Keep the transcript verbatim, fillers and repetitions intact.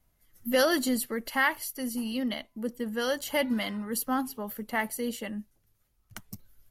Villages were taxed as a unit, with the village headman responsible for taxation.